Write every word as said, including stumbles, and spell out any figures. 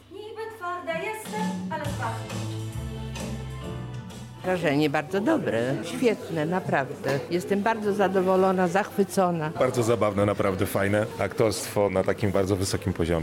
Niby twarda jestem, ale sprawdzę. Wrażenie bardzo dobre, świetne, naprawdę. Jestem bardzo zadowolona, zachwycona. Bardzo zabawne, naprawdę fajne. Aktorstwo na takim bardzo wysokim poziomie.